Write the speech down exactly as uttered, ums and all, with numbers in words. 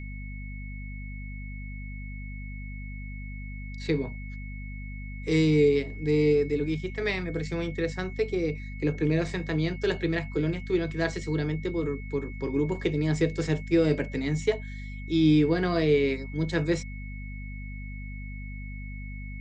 Sí, po. Eh, de, de lo que dijiste me, me pareció muy interesante que, que los primeros asentamientos, las primeras colonias tuvieron que darse seguramente por, por, por grupos que tenían cierto sentido de pertenencia y bueno, eh, muchas veces